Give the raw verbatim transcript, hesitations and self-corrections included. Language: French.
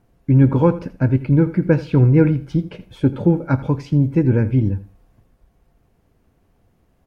Une grotte avec une occupation néolithique se trouve à proximité de la ville.